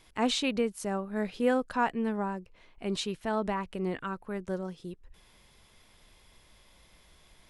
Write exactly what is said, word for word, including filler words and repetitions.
As she did so, her heel caught in the rug, and she fell back in an awkward little heap.